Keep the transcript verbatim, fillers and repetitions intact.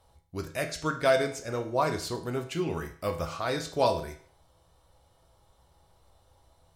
with expert guidance and a wide assortment of jewelry of the highest quality.